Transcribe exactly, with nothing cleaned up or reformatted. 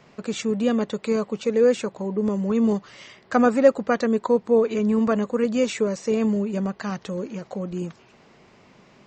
wakishuhudia matokeo ya kucheleweshwa kwa huduma muhimu kama vile kupata mikopo ya nyumba na kurejeshwa sehemu ya makato ya kodi.